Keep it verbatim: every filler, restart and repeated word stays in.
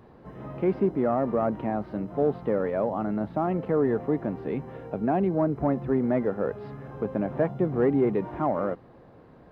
K C P R broadcasts in full stereo on an assigned carrier frequency of ninety-one point three megahertz with an effective radiated power of